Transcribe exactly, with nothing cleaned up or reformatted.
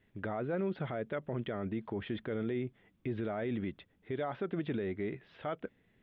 Gaza ਨੂੰ ਸਹਾਇਤਾ ਪਹੁੰਚਾਉਣ ਦੀ ਕੋਸ਼ਿਸ਼ ਕਰਨ ਲਈ ਇਜ਼ਰਾਈਲ ਵਿੱਚ ਹਿਰਾਸਤ ਵਿੱਚ ਲਏ ਗਏ ਸੱਤ